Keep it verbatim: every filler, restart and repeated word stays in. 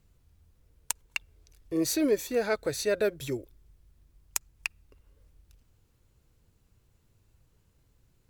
Nsi me fie ha kwasiada bio.